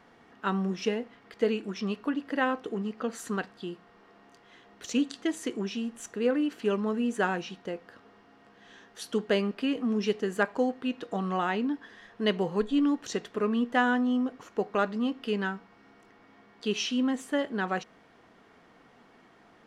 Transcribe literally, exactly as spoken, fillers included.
a muže, který už několikrát unikl smrti. Přijďte si užít skvělý filmový zážitek. Vstupenky můžete zakoupit online nebo hodinu před promítáním v pokladně kina. Těšíme se na vaši